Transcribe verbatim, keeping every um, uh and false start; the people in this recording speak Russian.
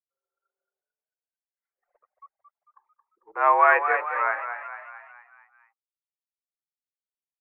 Давай, давай.